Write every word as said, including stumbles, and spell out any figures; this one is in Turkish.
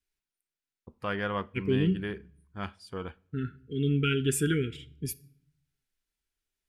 Hatta gel bak Bak bununla onun ilgili. Heh söyle. heh, onun belgeseli var. İs-